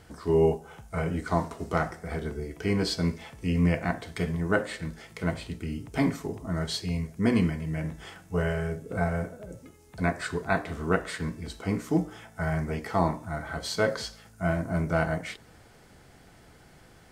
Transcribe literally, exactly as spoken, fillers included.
draw, uh, you can't pull back the head of the penis, and the mere act of getting an erection can actually be painful. And I've seen many, many men where uh, an actual act of erection is painful and they can't uh, have sex, and, and that actually